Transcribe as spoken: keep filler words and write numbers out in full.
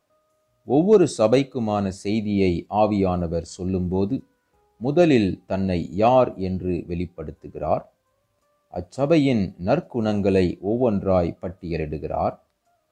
ஒவ்வொரு சபைக்குமான செய்தியை ஆவியானவர் சொல்லும்போது முதலில் தன்னை யார் என்று வெளிப்படுத்துகிறார். அச்சபையின் நற்குணங்களை ஒவ்வொன்றாய் பட்டியலிடுகிறார்.